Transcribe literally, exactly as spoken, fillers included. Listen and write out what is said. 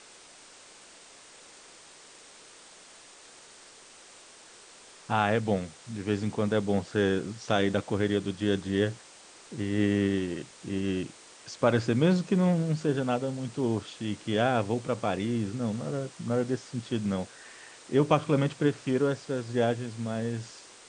Ah, é bom. De vez em quando é bom você sair da correria do dia a dia e, e se parecer, mesmo que não, não seja nada muito chique. Ah, vou para Paris. Não, nada, nada desse sentido, não. Eu particularmente prefiro essas viagens mais